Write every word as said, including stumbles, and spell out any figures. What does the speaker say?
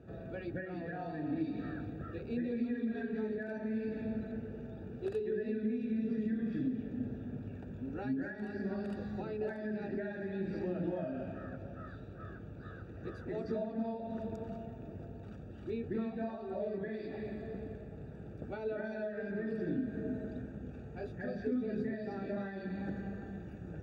Very, very proud indeed. The Indian Medical Academy is a unique institution, ranked among the finest academies in the world. Its motto, we build up our way, valor and wisdom, has stood the test of time